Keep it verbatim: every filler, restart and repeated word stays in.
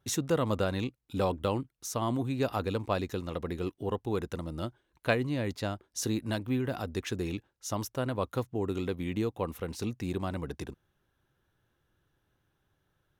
വിശുദ്ധ റമദാനിൽ ലോക്ഡൗൺ, സാമൂഹിക അകലം പാലിക്കൽ നടപടികൾ ഉറപ്പുവരുത്തണമെന്ന് കഴിഞ്ഞയാഴ്ച ശ്രീ നഖ്വിയുടെ അധ്യക്ഷതയിൽ സംസ്ഥാന വഖഫ് ബോർഡുകളുടെ വീഡിയോ കോൺഫറൻസിൽ തീരുമാനമെടുത്തിരുന്നു.